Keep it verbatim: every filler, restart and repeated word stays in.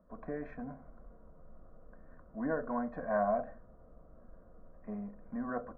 application, we are going to add a new replication